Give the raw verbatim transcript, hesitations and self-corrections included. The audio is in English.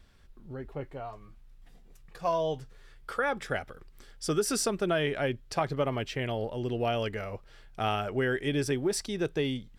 right quick, um, called Crab Trapper. So this is something I, I talked about on my channel a little while ago, uh, where it is a whiskey that they